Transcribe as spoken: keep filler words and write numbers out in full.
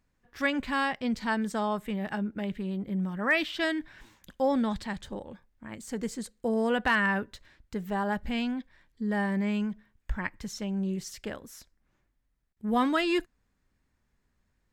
drinker in terms of, you know, um, maybe in, in moderation or not at all, right? So this is all about developing, learning, practicing new skills. One way you